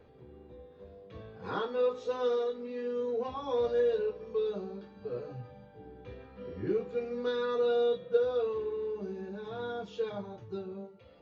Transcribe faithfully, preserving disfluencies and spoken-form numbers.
I know, son, you want it, but, but you can mount a doe and I shot though.